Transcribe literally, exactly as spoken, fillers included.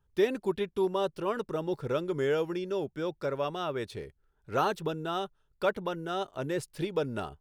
તેનકુટીટ્ટુમાં ત્રણ પ્રમુખ રંગ મેળવણીનો ઉપયોગ કરવામાં આવે છે, રાજબન્ના, કટબન્ના અને સ્થ્રીબન્ના.